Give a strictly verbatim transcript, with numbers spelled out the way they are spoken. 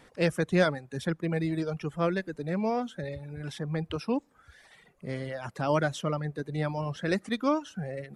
Efectivamente, es el primer híbrido enchufable que tenemos en el segmento S U V. Eh, hasta ahora solamente teníamos eléctricos, eh,